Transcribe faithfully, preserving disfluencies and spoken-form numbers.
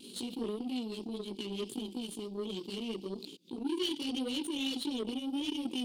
करून घ्यावा. माझ्या कार्यात सारखं असं बोल. आकार येतो. तुम्ही जर का दिवाळी फराळाची ऑर्डर वगैरे घेत